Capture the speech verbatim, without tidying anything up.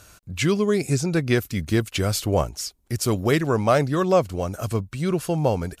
Jewelry isn't a gift you give just once. It's a way to remind your loved one of a beautiful moment